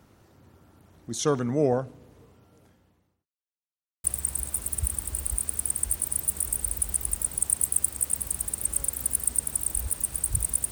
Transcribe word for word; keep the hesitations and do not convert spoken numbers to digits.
We serve in war.